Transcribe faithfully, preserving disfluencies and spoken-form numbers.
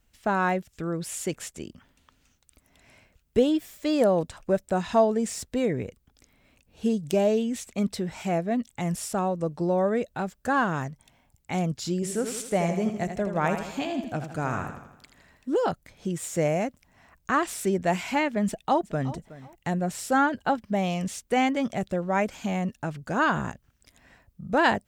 five through sixty. Be filled with the Holy Spirit. He gazed into heaven and saw the glory of God and Jesus standing at the right hand of God. Look, he said, I see the heavens opened and the Son of Man standing at the right hand of God. But